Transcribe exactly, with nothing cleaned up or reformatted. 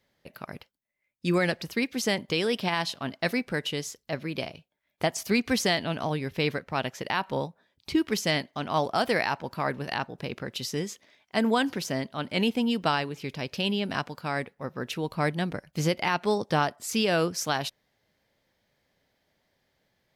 card. You earn up to three percent daily cash on every purchase every day. That's three percent on all your favorite products at Apple, two percent on all other Apple Card with Apple Pay purchases, and one percent on anything you buy with your titanium Apple Card or virtual card number. Visit apple.co slash